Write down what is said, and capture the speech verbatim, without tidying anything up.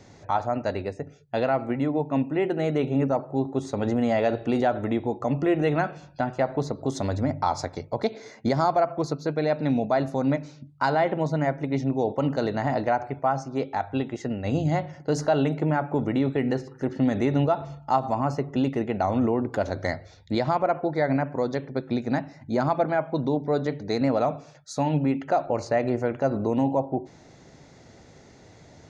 आसान तरीके से। अगर आप वीडियो को कंप्लीट नहीं देखेंगे तो आपको कुछ समझ में नहीं आएगा, तो प्लीज़ आप वीडियो को कंप्लीट देखना ताकि आपको सब कुछ समझ में आ सके। ओके, यहाँ पर आपको सबसे पहले अपने मोबाइल फ़ोन में अलाइट मोशन एप्लीकेशन को ओपन कर लेना है। अगर आपके पास ये एप्लीकेशन नहीं है तो इसका लिंक मैं आपको वीडियो के डिस्क्रिप्शन में दे दूंगा, आप वहाँ से क्लिक करके डाउनलोड कर सकते हैं। यहाँ पर आपको क्या करना है, प्रोजेक्ट पर क्लिक करना है। यहाँ पर मैं आपको दो प्रोजेक्ट देने वाला हूँ, सॉन्ग बीट का और सैग इफेक्ट का, तो दोनों को आपको